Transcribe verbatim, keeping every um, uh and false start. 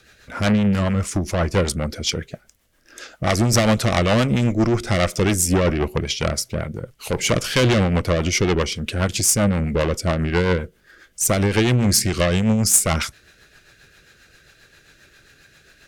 همین نام فو فایترز منتشر کرد و از اون زمان تا الان این گروه طرفدار زیادی به خودش جذب کرده. خب شاید خیلی هم متوجه شده باشیم که هرچی سنمون بالاتر میره سلیقه موسیقاییمون سخت